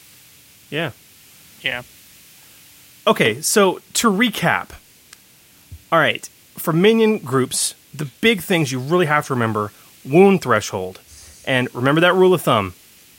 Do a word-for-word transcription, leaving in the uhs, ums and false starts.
Yeah. Yeah. Okay, so to recap. All right, for minion groups, the big things you really have to remember, wound threshold. And remember that rule of thumb.